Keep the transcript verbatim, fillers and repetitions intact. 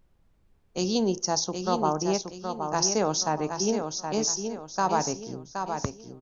Egin itzazu proba horiek gaseosarekin, ez kabarekin.